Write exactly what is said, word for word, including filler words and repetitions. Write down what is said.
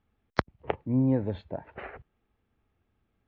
Не за что.